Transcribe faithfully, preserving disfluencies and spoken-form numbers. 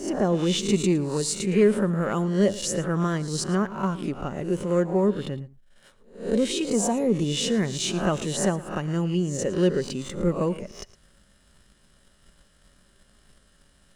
Isabel wished to do was to hear from her own lips that her mind was not occupied with Lord Warburton. But if she desired the assurance, she felt herself by no means at liberty to provoke it.